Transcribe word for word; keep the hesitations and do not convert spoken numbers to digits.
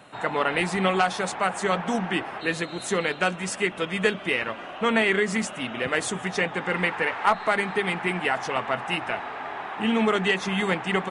Camoranesi non lascia spazio a dubbi, l'esecuzione dal dischetto di Del Piero non è irresistibile ma è sufficiente per mettere apparentemente in ghiaccio la partita. Il numero dieci juventino